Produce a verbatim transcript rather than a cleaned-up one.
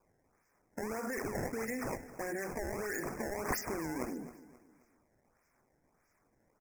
Her mother is Swedish and her father is Polish Canadian.